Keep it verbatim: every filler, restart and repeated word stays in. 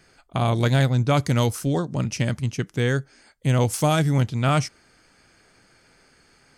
Uh, Lang Island Duck in oh four, won a championship there. In oh five, he went to Nashville.